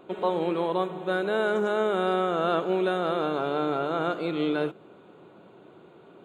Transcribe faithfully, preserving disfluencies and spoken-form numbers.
قول ربنا هؤلاء الذين